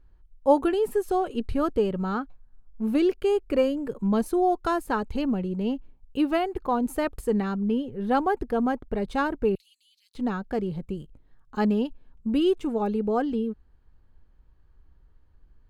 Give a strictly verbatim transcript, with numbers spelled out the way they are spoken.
ઓગણીસસો ઇઠ્યોતેરમાં, Wilkes Craig Masuoka સાથે મળીને ઇવેન્ટ કોન્સેપ્ટ્સ નામની રમતગમત પ્રચાર પેઢીની રચના કરી હતી અને બીચ વોલીબોલની